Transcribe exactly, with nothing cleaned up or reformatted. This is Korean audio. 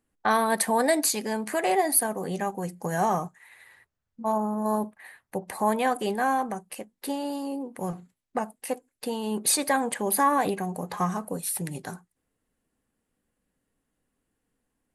아, 저는 지금 프리랜서로 일하고 있고요. 어, 뭐 번역이나 마케팅, 뭐 마케팅, 시장 조사 이런 거 다 하고 있습니다.